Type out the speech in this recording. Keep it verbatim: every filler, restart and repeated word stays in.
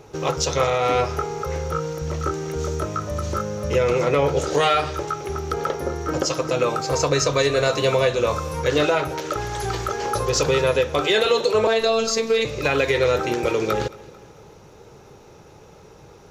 at saka yung ano, okra at saka talong. Sasabay-sabayin na natin yung mga idol. Oh. Ganyan lang. Sabay-sabayin natin. Pag yan naluto ng mga idol, siyempre ilalagay na natin yung malunggay.